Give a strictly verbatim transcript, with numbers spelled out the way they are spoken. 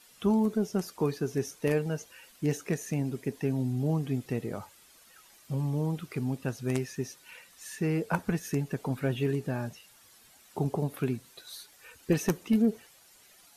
todas as coisas externas e esquecendo que tem um mundo interior. Um mundo que muitas vezes se apresenta com fragilidade, com conflitos, perceptível